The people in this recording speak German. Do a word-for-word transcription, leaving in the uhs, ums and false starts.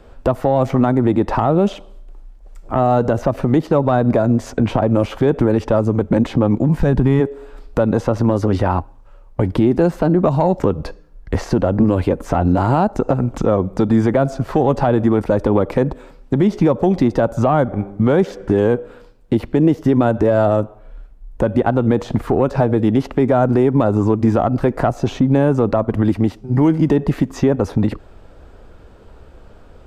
davor schon lange vegetarisch. Äh, das war für mich nochmal ein ganz entscheidender Schritt. Wenn ich da so mit Menschen in meinem Umfeld rede, dann ist das immer so, ja, und geht es dann überhaupt? Und isst du dann nur noch jetzt Salat? Und äh, so diese ganzen Vorurteile, die man vielleicht darüber kennt. Ein wichtiger Punkt, den ich dazu sagen möchte, ich bin nicht jemand, der dann die anderen Menschen verurteilt, wenn die nicht vegan leben. Also so diese andere krasse Schiene, so damit will ich mich null identifizieren. Das finde ich